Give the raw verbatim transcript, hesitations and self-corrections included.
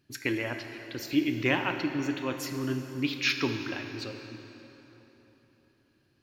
uns gelehrt, dass wir in derartigen Situationen nicht stumm bleiben sollten.